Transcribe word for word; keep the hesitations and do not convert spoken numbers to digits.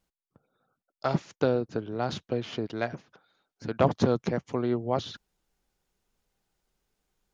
After the last patient left, the doctor carefully washed